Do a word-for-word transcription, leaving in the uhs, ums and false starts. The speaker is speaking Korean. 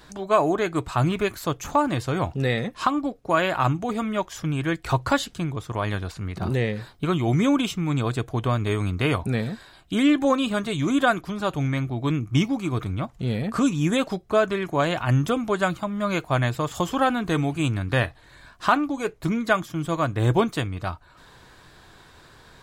정부가 올해 그 방위백서 초안에서요. 네. 한국과의 안보 협력 순위를 격하시킨 것으로 알려졌습니다. 네. 이건 요미우리 신문이 어제 보도한 내용인데요. 네. 일본이 현재 유일한 군사 동맹국은 미국이거든요. 예. 그 이외 국가들과의 안전보장 협력에 관해서 서술하는 대목이 있는데 한국의 등장 순서가 네 번째입니다.